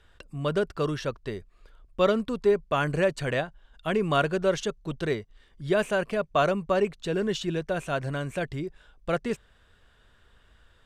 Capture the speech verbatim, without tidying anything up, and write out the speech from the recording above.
मदत करू शकते, परंतु ते पांढऱ्या छड्या आणि मार्गदर्शक कुत्रे यासारख्या पारंपारिक चलनशीलता साधनांसाठी प्रतिस्पर्धी ठरू शकते.